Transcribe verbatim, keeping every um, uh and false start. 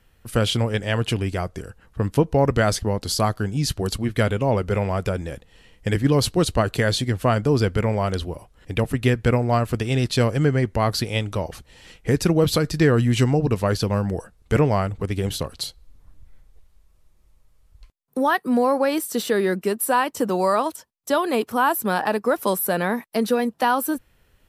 professional and amateur league out there. From football to basketball to soccer and esports, we've got it all at bet online dot net. And if you love sports podcasts, you can find those at BetOnline as well. And don't forget BetOnline for the N H L, M M A, boxing, and golf. Head to the website today or use your mobile device to learn more. BetOnline, where the game starts. Want more ways to show your good side to the world? Donate plasma at a Grifols Center and join thousands.